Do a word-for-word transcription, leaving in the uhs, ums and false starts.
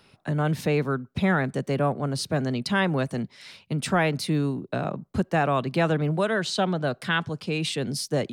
an unfavored parent that they don't want to spend any time with, and, and trying to uh, put that all together. I mean, what are some of the complications that